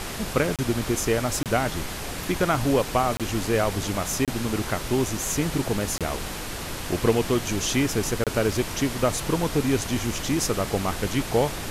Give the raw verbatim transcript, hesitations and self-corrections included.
O prédio do M T C E na cidade fica na rua Padre José Alves de Macedo, número quatorze, Centro Comercial. O promotor de justiça e secretário executivo das promotorias de justiça da comarca de Icó